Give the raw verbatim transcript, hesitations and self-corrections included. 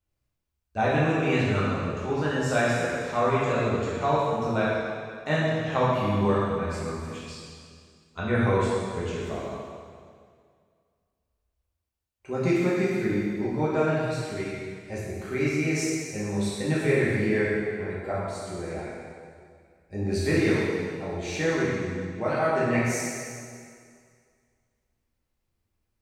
Dive In With Me is known for the tools and insights that empower you to elevate your health, intellect, and help you work with maximum efficiency. I'm your host, Richard Fowler. twenty twenty-three will go down in history as the craziest and most innovative year when it comes to A I. In this video, I will share with you what are the next